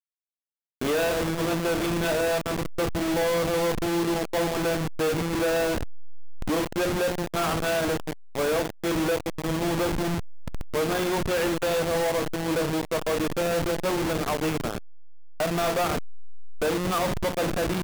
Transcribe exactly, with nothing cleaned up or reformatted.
يا أيها الذين آمنوا اتقوا الله وقولوا قولا سديدا يغفر لكم أعمالكم ويغفر لكم ذنوبكم ومن يطع الله ورسوله فقد فاز فوزا عظيما. أما بعد، فإن أصدق الحديث